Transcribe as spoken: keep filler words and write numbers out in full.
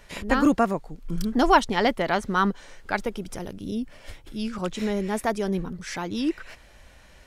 Ta no. grupa wokół. Mhm. No właśnie, ale teraz mam kartę kibica Legii i chodzimy na stadion i mam szalik.